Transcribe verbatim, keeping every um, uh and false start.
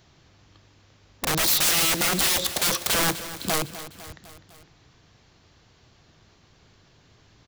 веселые видео с кошками.